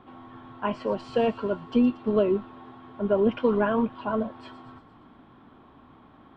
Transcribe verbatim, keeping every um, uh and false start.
I saw a circle of deep blue and the little round planet.